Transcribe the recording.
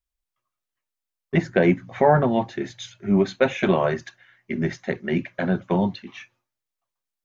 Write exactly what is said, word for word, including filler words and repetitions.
This gave foreign artists who were specialized in this technique an advantage.